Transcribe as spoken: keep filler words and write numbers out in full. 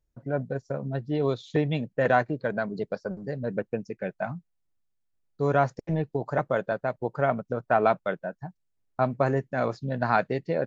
मतलब समझिए वो स्विमिंग तैराकी करना मुझे पसंद है, मैं बचपन से करता हूँ। तो रास्ते में एक पोखरा पड़ता था, पोखरा मतलब तालाब पड़ता था। हम पहले त- उसमें नहाते थे और